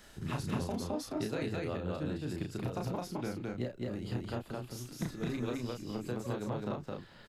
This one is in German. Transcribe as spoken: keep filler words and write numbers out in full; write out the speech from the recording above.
Hast du das auch was? Ja, sag ich, sag ich, ja, natürlich. Es gibt was, was machst du denn? Ja, ja, ich habe gerade versucht zu überlegen, was ich das letzte Mal gemacht habe.